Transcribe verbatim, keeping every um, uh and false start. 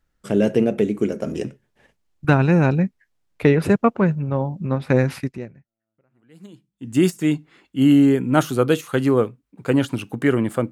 Ojalá tenga película también. Dale, dale. Que yo sepa, pues no, no sé si tiene. Явлений, действий. И нашу задачу входило, конечно же, купирование фан